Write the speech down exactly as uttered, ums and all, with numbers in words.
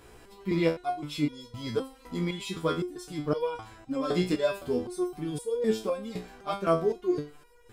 переобучение гидов, имеющих водительские права на водителей автобусов, при условии, что они отработают